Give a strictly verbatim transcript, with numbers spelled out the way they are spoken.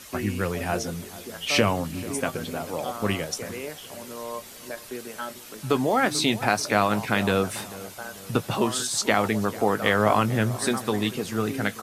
he really hasn't shown he can step into that role. What do you guys think? The more I've seen Pascal in kind of the post-scouting report era on him, since the league has really kind of